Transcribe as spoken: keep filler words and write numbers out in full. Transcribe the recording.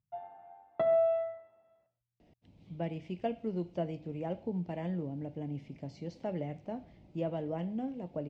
Verifica el producte editorial comparant-lo amb la planificació establerta i avaluant-ne la qualitat.